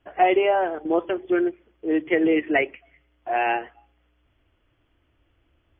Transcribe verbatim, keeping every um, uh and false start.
idea most of students will tell is like uh,